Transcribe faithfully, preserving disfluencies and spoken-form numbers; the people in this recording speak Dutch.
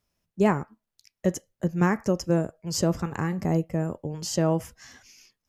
ja, het, het maakt dat we onszelf gaan aankijken, onszelf